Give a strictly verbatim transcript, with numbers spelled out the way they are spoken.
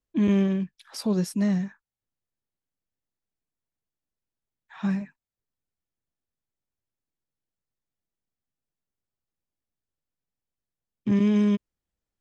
うん、そうですね。はい。うーん。